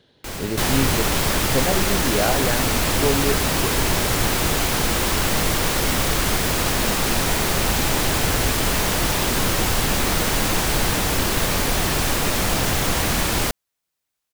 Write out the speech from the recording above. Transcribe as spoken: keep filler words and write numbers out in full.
Evet iyiydi. Fener iyiydi ya. Yani golü